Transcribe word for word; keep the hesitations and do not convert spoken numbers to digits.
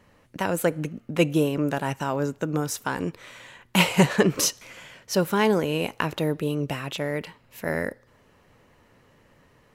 That was like the, the game that I thought was the most fun. And so finally, after being badgered for